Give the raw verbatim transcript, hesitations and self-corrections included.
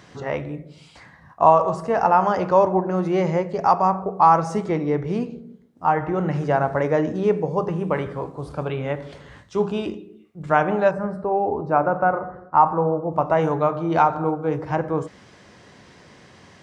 जाएगी। और उसके अलावा एक और गुड न्यूज़ ये है कि अब आपको आरसी के लिए भी आरटीओ नहीं जाना पड़ेगा। ये बहुत ही बड़ी खुशखबरी है, क्योंकि ड्राइविंग लाइसेंस तो ज़्यादातर आप लोगों को पता ही होगा कि आप लोगों के घर पे